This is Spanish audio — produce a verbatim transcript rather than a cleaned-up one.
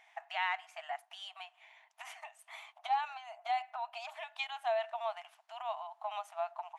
patear y se lastime. Entonces ya, me, ya como que ya no quiero saber como del futuro o cómo se va a comportar.